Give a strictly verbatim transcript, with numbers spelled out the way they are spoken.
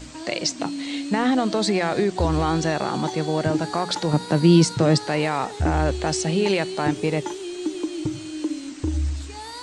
tuotteista. Nämähän on tosiaan Y K:n lanseeraamat jo vuodelta kaksituhattaviisitoista ja ää, tässä hiljattain pidettiin